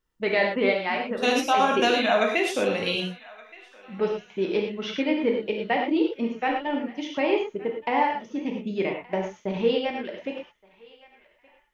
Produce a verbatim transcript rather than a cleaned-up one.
بجد يعني عايزة عشان اقول لك قد السهر ده ايه. بيبقى وحش ولا ايه؟ بصي المشكلة ال- البدري انت فعلا لو ما نمتيش كويس بتبقى بصي تجديرة، بس هي الفكرة